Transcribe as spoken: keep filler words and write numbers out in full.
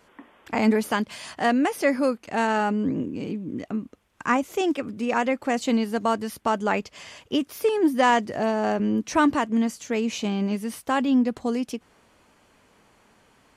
I understand. Uh, Mister Hook, um, I think the other question is about the spotlight. It seems that um, Trump administration is studying the political